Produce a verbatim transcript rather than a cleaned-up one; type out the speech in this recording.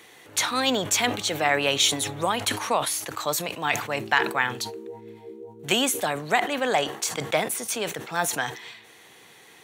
Tiny temperature variations right across the cosmic microwave background. These directly relate to the density of the plasma